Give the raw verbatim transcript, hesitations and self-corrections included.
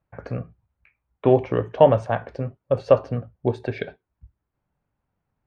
Acton, daughter of Thomas Acton of Sutton, Worcestershire.